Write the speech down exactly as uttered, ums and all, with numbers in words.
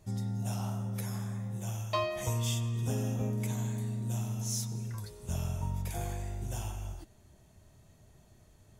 Love, kind, love, patient, love, kind, love, sweet, love, kind, love.